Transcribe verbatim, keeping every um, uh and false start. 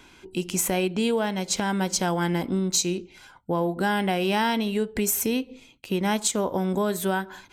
ikisaidiwa na chama cha wananchi wa Uganda yani U P C kinachoongozwa